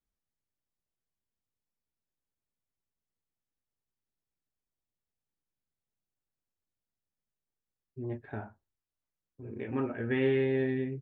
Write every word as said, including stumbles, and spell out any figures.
Nhật hả? Nếu mà nói về